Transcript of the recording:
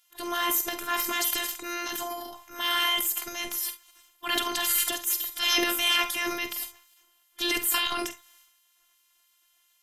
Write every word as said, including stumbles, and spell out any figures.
Du malst mit Wachmalstiften, du malst mit, oder du unterstützt deine Werke mit Glitzer und